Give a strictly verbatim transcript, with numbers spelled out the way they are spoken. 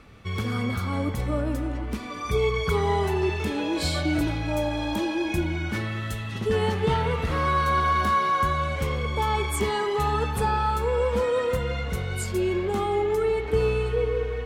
難後退，應該點算好？若有他帶着我走，前路會點？